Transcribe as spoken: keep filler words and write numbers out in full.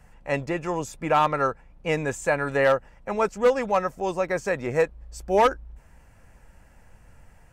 and digital speedometer in the center there. And what's really wonderful is, like I said, you hit sport,